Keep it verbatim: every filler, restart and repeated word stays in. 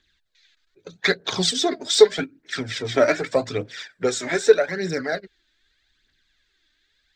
ك خصوصًا خصوصًا في ال في في في آخر فترة، بس باحس الأغاني زمان